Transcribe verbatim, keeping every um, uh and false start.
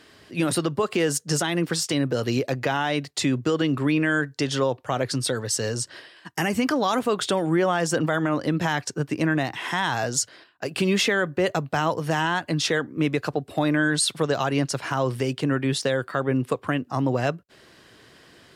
You know, so the book is Designing for Sustainability, a guide to building greener digital products and services. And I think a lot of folks don't realize the environmental impact that the internet has. Uh, can you share a bit about that and share maybe a couple pointers for the audience of how they can reduce their carbon footprint on the web?